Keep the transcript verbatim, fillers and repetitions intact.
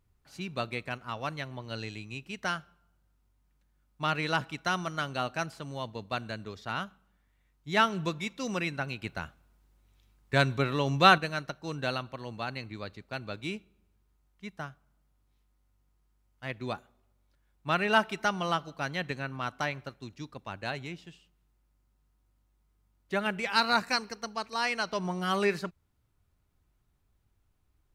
bagaikan awan yang mengelilingi kita. Marilah kita menanggalkan semua beban dan dosa yang begitu merintangi kita, dan berlomba dengan tekun dalam perlombaan yang diwajibkan bagi kita. Ayat dua. Marilah kita melakukannya dengan mata yang tertuju kepada Yesus. Jangan diarahkan ke tempat lain atau mengalir.